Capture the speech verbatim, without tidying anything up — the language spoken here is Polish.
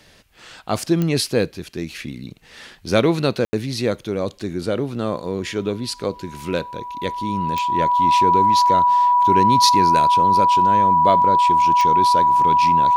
A w tym niestety w tej chwili zarówno telewizja, która od tych, zarówno środowiska od tych wlepek, jak i inne, jak i środowiska, które nic nie znaczą, zaczynają babrać się w życiorysach, w rodzinach